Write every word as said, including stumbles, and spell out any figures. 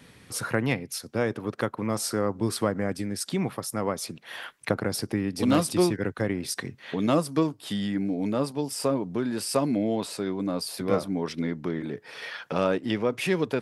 Сохраняется, да? Это вот как у нас э, был с вами один из Кимов, основатель как раз этой У нас династии был северокорейской. у нас был Ким, у нас был са были Самосы, у нас Да. всевозможные были. А, и вообще вот